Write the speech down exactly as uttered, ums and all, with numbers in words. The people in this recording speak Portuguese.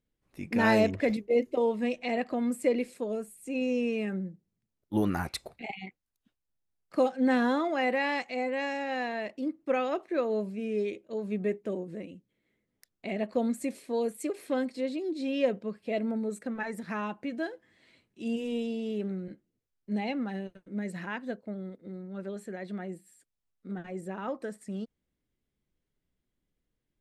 Fica Na aí, época de Beethoven, era como se ele fosse. lunático. co- Não, era, era impróprio ouvir, ouvir Beethoven. Era como se fosse o funk de hoje em dia, porque era uma música mais rápida e, né, mais, mais rápida, com uma velocidade mais, mais alta, assim.